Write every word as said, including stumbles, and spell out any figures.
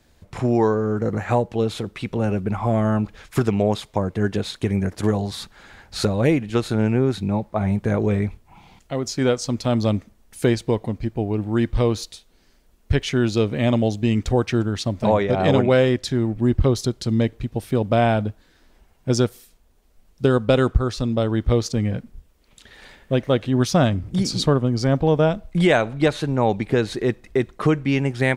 poor, that are helpless, or people that have been harmed. For the most part, they're just getting their thrills. So, hey, did you listen to the news? Nope, I ain't that way. I would see that sometimes on Facebook when people would repost pictures of animals being tortured or something. Oh, yeah. But in a way to repost it to make people feel bad, as if they're a better person by reposting it. Like like you were saying, it's a sort of an example of that? Yeah, yes and no, because it, it could be an example.